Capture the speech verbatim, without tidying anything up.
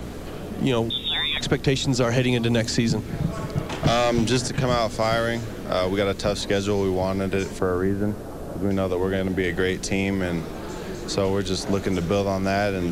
you know, expectations are heading into next season? Um, just to come out firing. Uh, we got a tough schedule. We wanted it for a reason. We know that we're going to be a great team, and so we're just looking to build on that and